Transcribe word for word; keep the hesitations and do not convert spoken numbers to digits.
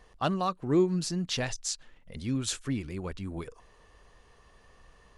Unlock rooms and chests, and use freely what you will.